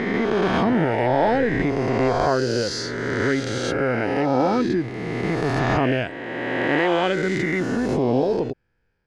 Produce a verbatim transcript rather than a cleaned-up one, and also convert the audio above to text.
I wanted people to be a part of this great experiment. They wanted people to come in, and they wanted them to be fruitful and multiple.